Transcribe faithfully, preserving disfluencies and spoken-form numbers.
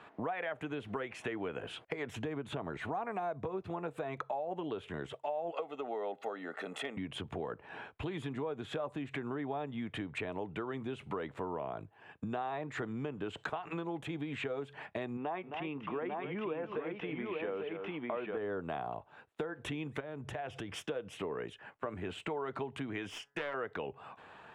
right after this break. Stay with us. Hey, it's David Summers. Ron and I both want to thank all the listeners all over the world for your continued support. Please enjoy the Southeastern Rewind YouTube channel during this break for Ron. Nine tremendous Continental T V shows and nineteen, nineteen great nineteen U S A T V shows T V are shows. there now. thirteen fantastic stud stories, from historical to hysterical.